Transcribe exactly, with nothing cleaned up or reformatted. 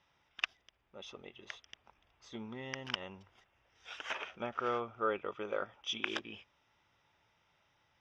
Which let me just zoom in, and macro right over there, G eighty.